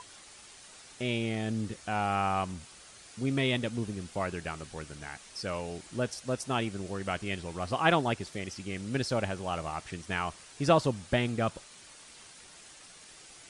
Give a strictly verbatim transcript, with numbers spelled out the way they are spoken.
and um, we may end up moving him farther down the board than that. So let's let's not even worry about D'Angelo Russell. I don't like his fantasy game. Minnesota has a lot of options now. He's also banged up